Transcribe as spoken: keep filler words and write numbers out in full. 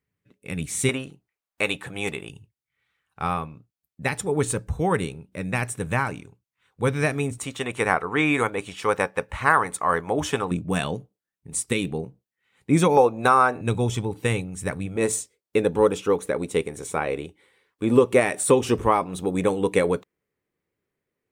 any city, any community. Um, that's what we're supporting, and that's the value. Whether that means teaching a kid how to read or making sure that the parents are emotionally well and stable, these are all non-negotiable things that we miss in the broader strokes that we take in society. We look at social problems, but we don't look at what